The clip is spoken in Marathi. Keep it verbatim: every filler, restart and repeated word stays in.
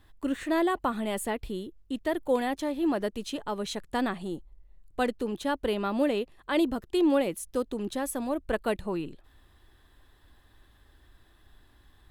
कृष्णाला पाहण्यासाठी इतर कोणाच्याही मदतीची आवश्यकता नाही, पण तुमच्या प्रेमामुळे आणि भक्तीमुळेच तो तुमच्यासमोर प्रकट होईल.